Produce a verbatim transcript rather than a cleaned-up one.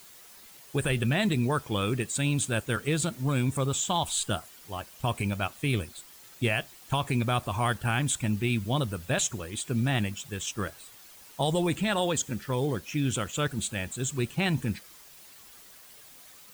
With a demanding workload, it seems that there isn't room for the soft stuff, like talking about feelings. Yet, talking about the hard times can be one of the best ways to manage this stress. Although we can't always control or choose our circumstances, we can control